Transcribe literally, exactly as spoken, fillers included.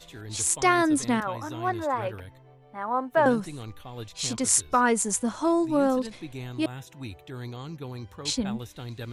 She stands now on one leg, now on both. On she despises the whole the world. Began last week during ongoing pro-Palestine demonstrations.